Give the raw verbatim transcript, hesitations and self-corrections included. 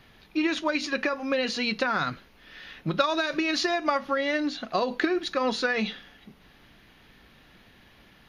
You just wasted a couple minutes of your time. With all that being said, my friends, old Coop's gonna say,